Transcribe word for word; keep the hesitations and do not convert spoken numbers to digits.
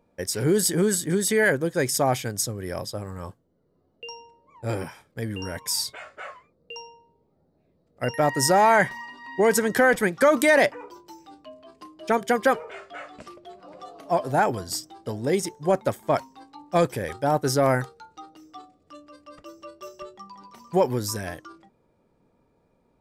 Right, so who's who's who's here? It looked like Sasha and somebody else. I don't know. Ugh, maybe Rex. All right, Balthazar. Words of encouragement. Go get it. Jump, jump, jump. Oh, that was the lazy. What the fuck? Okay, Balthazar. What was that?